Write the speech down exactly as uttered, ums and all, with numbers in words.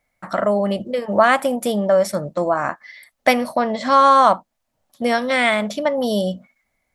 อยากรู้นิดนึงว่าจริงๆโดยส่วนตัวเป็นคนชอบเนื้องานที่มันมี